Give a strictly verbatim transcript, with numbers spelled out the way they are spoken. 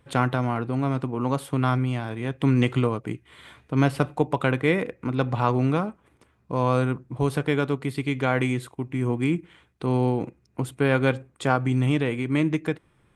चांटा मार दूंगा, मैं तो बोलूंगा सुनामी आ रही है, तुम निकलो अभी। तो मैं सबको पकड़ के मतलब भागूंगा। और हो सकेगा तो किसी की गाड़ी स्कूटी होगी तो उस पे अगर चाबी नहीं रहेगी, मेन दिक्कत